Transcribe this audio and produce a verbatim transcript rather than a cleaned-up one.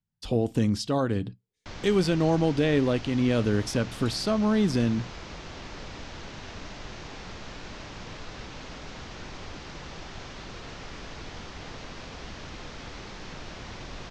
this whole thing started. It was a normal day like any other, except for some reason